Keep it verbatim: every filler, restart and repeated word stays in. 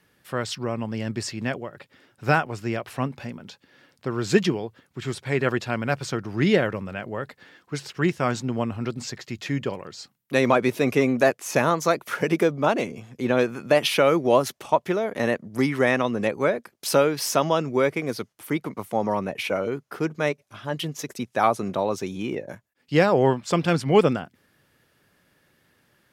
first run on the N B C network. That was the upfront payment. The residual, which was paid every time an episode re-aired on the network, was three thousand one hundred sixty-two dollars. Now, you might be thinking, that sounds like pretty good money. You know, that show was popular and it reran on the network. So someone working as a frequent performer on that show could make one hundred sixty thousand dollars a year. Yeah, or sometimes more than that.